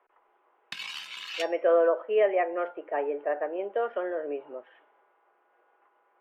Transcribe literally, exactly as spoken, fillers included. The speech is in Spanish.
La metodología diagnóstica y el tratamiento son los mismos.